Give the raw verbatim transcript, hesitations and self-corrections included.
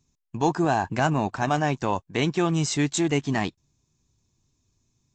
僕はガムを噛まないと勉強に集中できない。